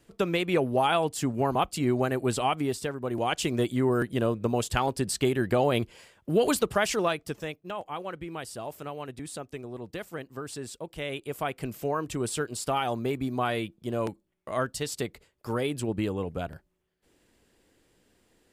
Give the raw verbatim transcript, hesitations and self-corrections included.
took them maybe a while to warm up to you when it was obvious to everybody watching that you were, you know, the most talented skater going. What was the pressure like to think, no, I want to be myself and I want to do something a little different versus, okay, if I conform to a certain style, maybe my, you know, artistic grades will be a little better?